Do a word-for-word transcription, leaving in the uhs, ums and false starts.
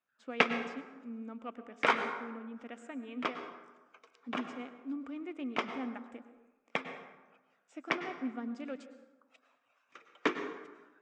suoi amici, non proprio persone di cui non gli interessa niente, dice: non prendete niente, andate. Secondo me il Vangelo ci